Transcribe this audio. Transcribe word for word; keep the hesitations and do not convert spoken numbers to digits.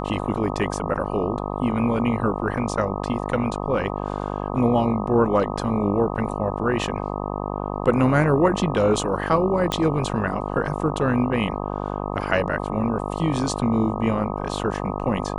She quickly takes a better hold, even letting her prehensile teeth come into play, and the long board-like tongue will warp in cooperation. But no matter what she does or how wide she opens her mouth, her efforts are in vain. The high-backed one refuses to move beyond a certain point,